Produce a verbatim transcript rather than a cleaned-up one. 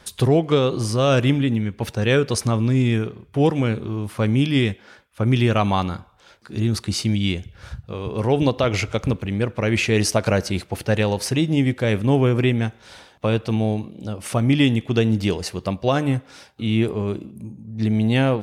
строго за римлянами повторяют основные формы фамилии, фамилии Романа, римской семьи. Ровно так же, как, например, правящая аристократия их повторяла в средние века и в новое время. Поэтому фамилия никуда не делась в этом плане. И для меня